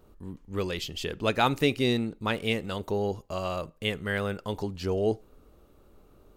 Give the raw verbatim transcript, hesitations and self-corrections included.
r- relationship. Like I'm thinking my aunt and uncle, uh, Aunt Marilyn, Uncle Joel.